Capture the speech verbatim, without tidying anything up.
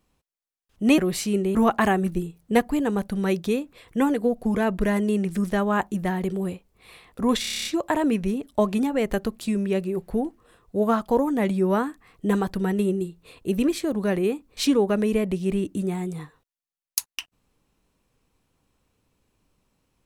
Nĩ rũcinĩ rwa aramithi na kwĩna matu maingĩ no nĩ gũkura mbura nini thutha wa ithaa rĩmwe. Rũciũ aramithi o nginya wetatũ kiumia gĩũku gũgakorwo na riũa na matu manini. Ithimi cia ũrugarĩ cirũgamĩire digrii inyanya.